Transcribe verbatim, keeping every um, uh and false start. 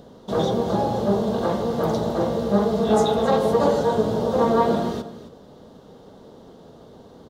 Jetzt